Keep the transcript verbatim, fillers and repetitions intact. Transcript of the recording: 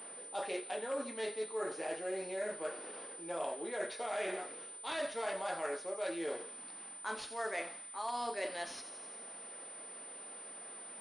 Okay, I know you may think we're exaggerating here, but no, we are trying. I'm trying my hardest. What about you? I'm swerving. Oh, goodness.